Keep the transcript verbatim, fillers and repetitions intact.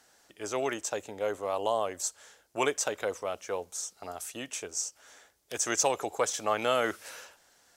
is already taking over our lives. Will it take over our jobs and our futures? It's a rhetorical question, I know.